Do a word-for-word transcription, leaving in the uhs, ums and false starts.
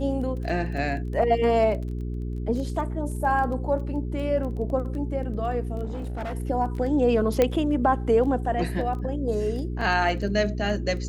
Uhum. É, a gente tá cansado, o corpo inteiro, o corpo inteiro dói. Eu falo, gente, parece que eu apanhei. Eu não sei quem me bateu, mas parece que eu apanhei. Ah, então deve, tá, deve